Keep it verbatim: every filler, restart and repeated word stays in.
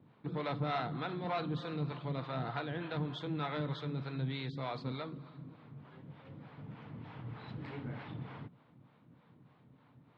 الخلفاء، ما المراد بسنة الخلفاء؟ هل عندهم سنة غير سنة النبي صلى الله عليه وسلم؟